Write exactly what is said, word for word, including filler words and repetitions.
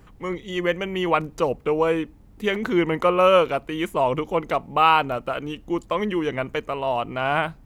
มึงอีเวนต์มันมีวันจบด้วยเที่ยงคืนมันก็เลิกอะตีสองทุกคนกลับบ้านอะแต่อันนี้กูต้องอยู่อย่างนั้นไปตลอดนะ